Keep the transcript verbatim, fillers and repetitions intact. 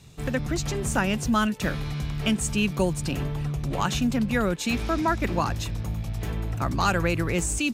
For the Christian Science Monitor, and Steve Goldstein, Washington Bureau Chief for MarketWatch. Our moderator is C